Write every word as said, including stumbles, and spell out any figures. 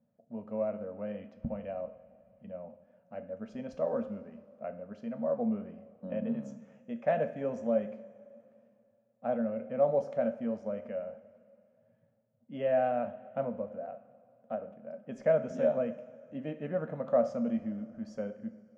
will go out of their way to point out, you know, I've never seen a Star Wars movie. I've never seen a Marvel movie. Mm-hmm. And it's it kind of feels like, I don't know, it, it almost kind of feels like, a, yeah, I'm above that. I don't do that. It's kind of the same, yeah. like, if you, if you ever come across somebody who, who said, who